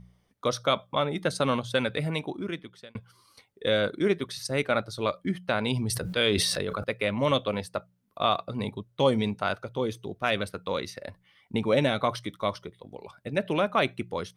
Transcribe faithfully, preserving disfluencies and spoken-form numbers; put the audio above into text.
Koska mä oon itse sanonut sen, että eihän niinku yrityksen, ö, yrityksessä ei kannattaisi olla yhtään ihmistä töissä, joka tekee monotonista a, niinku toimintaa, jotka toistuu päivästä toiseen, niin kuin enää kaksikymmentä-kaksikymmentäluvulla. Et ne tulee kaikki pois.